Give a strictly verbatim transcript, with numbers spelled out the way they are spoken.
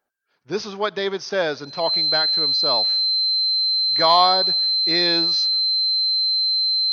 This is what David says in talking back to himself. God is